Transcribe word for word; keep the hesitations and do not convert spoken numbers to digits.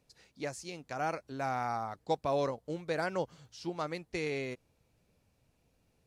y así encarar la Copa Oro. Un verano sumamente